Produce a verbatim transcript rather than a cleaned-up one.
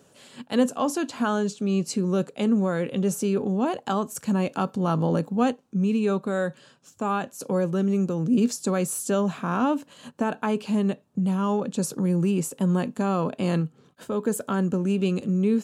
And it's also challenged me to look inward and to see what else can I up level? Like what mediocre thoughts or limiting beliefs do I still have that I can now just release and let go and focus on believing new